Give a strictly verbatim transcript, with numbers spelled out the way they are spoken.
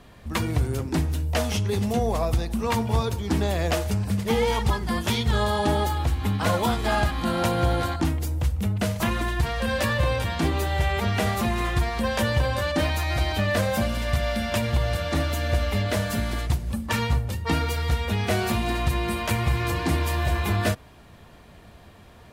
Plume, touche les mots avec l'ombre d'une aile. Et Mondozino, Awangako.